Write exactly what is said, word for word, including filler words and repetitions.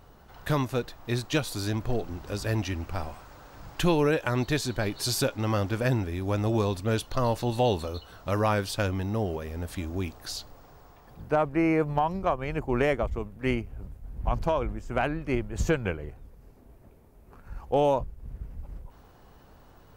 Comfort is just as important as engine power. Tourer anticipates a certain amount of envy when the world's most powerful Volvo arrives home in Norway in a few weeks. Det blir mange av mine kolleger som blir antageligvis veldig misunnelige. Og